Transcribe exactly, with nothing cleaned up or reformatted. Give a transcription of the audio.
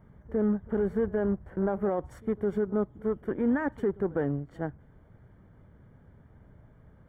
ten prezydent Nawrocki, to że no, to, to inaczej to będzie.